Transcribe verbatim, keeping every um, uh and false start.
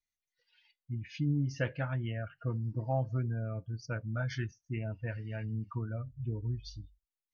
Il finit sa carrière comme grand veneur de Sa Majesté impériale Nicolas de Russie.